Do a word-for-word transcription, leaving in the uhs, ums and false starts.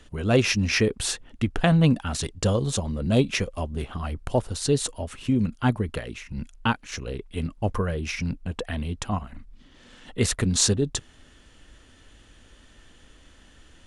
relationships, depending as it does on the nature of the hypothesis of human aggregation actually in operation at any time, is considered